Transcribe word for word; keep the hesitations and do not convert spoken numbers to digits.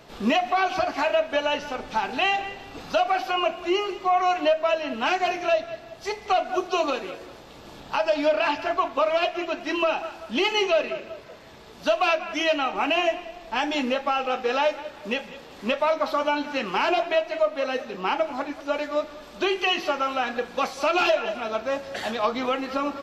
नेपाल सरकार र बेलायत सरकारले जबसम्म तीन करोड नेपाली नागरिकलाई चित्त बुझ्दो गरी आज यो राष्ट्रको बर्बादीको जिम्मा लिने गरी जवाब दिएन भने हामी नेपाल र बेलायत ने, नेपालको सदनले चाहिँ मानव बेचेको बेलायतले मानव खरिद गरेको दुईटै सदनलाई हामीले बस सलायो घोषणा गर्दै हामी अघि बढ्नेछौँ।